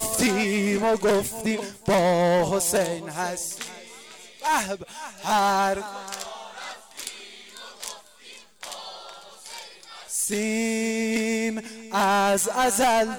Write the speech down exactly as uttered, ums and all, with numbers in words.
رفتیم و گفتیم با حسین هست هر سیم از ازل